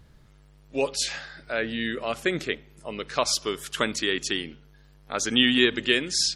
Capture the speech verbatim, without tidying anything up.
what uh, you are thinking on the cusp of twenty eighteen. As a new year begins,